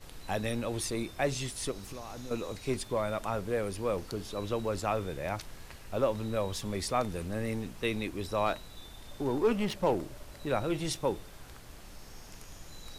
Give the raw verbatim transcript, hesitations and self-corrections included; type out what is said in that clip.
And then obviously, as you sort of like, I knew a lot of kids growing up over there as well, because I was always over there. A lot of them there was from East London, and then, then it was like, well, who do you support? You know, who do you support?